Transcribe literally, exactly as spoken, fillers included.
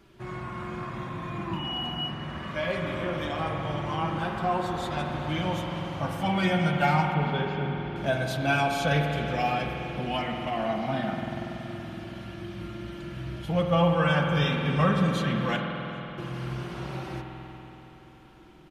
Okay, you hear the audible alarm. That tells us that the wheels are fully in the down position and it's now safe to drive the water car on land. Let's look over at the emergency brake.